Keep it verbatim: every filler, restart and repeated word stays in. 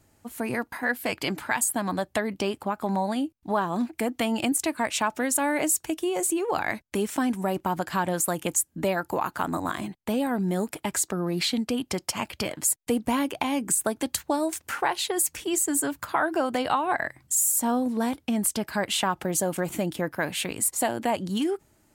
For your perfect impress-them-on-the-third-date guacamole? Well, good thing Instacart shoppers are as picky as you are. They find ripe avocados like it's their guac on the line. They are milk expiration date detectives. They bag eggs like the twelve precious pieces of cargo they are. So let Instacart shoppers overthink your groceries so that you